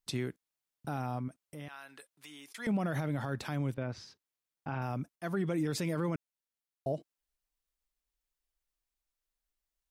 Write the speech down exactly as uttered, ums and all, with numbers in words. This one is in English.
Institute. Um, and the three and one are having a hard time with this. Um, everybody, you're saying everyone